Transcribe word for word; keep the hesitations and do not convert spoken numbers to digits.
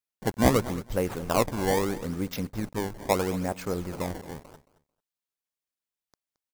Technology plays a vital role in reaching people following natural disasters.